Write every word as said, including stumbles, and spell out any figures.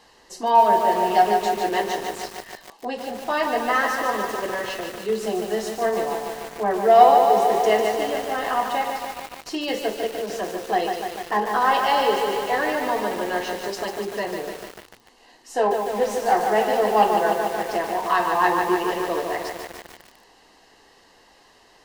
smaller than the other two dimensions. We can find the mass moments of inertia using this formula, where rho is the density of my object, t is the thickness of the plate, and ia is the area moment of inertia, just like we've been doing. So this is our regular one where, for example, I would be the integral of x.